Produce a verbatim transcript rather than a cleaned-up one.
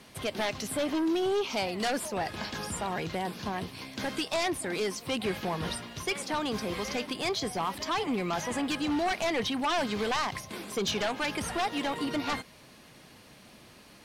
Get back to saving me? Hey, no sweat. Sorry, bad pun. But the answer is figure formers. Six toning tables take the inches off, tighten your muscles, and give you more energy while you relax. Since you don't break a sweat, you don't even have